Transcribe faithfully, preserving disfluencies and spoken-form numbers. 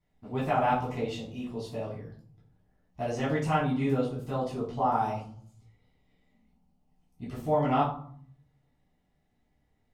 without application equals failure. That is, every time you do those but fail to apply, you perform an op-